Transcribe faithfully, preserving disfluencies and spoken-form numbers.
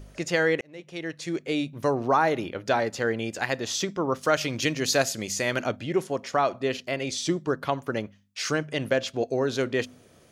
pescatarian, and they cater to a variety of dietary needs. I had this super refreshing ginger sesame salmon, a beautiful trout dish, and a super comforting shrimp and vegetable orzo dish.